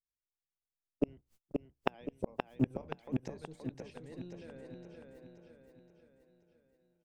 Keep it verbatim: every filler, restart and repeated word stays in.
عارف اللي هو بتحط صوص البشاميل.